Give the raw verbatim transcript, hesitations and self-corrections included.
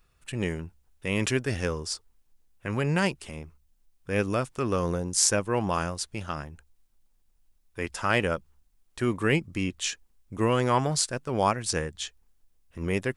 afternoon they entered the hills, and when night came, they had left the lowlands several miles behind. They tied up to a great beech growing almost at the water's edge, and made their